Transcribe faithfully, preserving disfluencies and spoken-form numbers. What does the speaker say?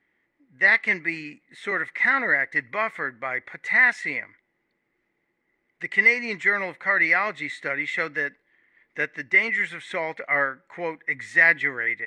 that can be sort of counteracted, buffered by potassium. The Canadian Journal of Cardiology study showed that, that the dangers of salt are, quote, exaggerated.